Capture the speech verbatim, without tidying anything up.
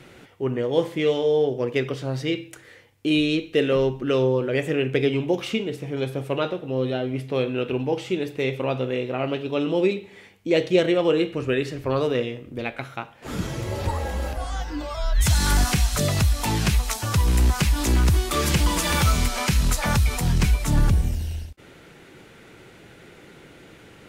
un negocio o cualquier cosa así. Y te lo, lo, lo voy a hacer en el pequeño unboxing. Estoy haciendo este formato, como ya habéis visto en el otro unboxing, este formato de grabarme aquí con el móvil. Y aquí arriba veréis, pues veréis el formato de, de la caja.